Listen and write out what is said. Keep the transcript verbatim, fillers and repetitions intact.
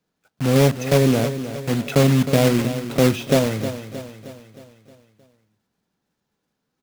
Noel Taylor and Tony Barry co-starring.